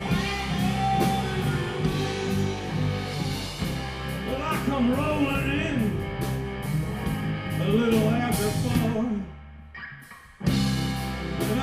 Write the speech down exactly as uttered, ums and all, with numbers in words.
Well, I come rolling in a little after four.